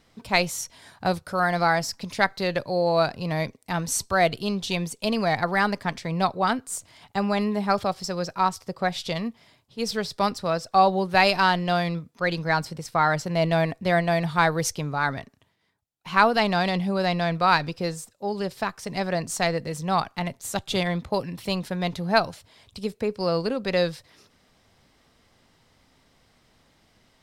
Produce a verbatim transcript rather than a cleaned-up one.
case of coronavirus contracted or, you know, um, spread in gyms anywhere around the country, not once. And when the health officer was asked the question, his response was, oh, well, they are known breeding grounds for this virus and they're known, they're a known high-risk environment. How are they known and who are they known by? Because all the facts and evidence say that there's not. And it's such an important thing for mental health to give people a little bit of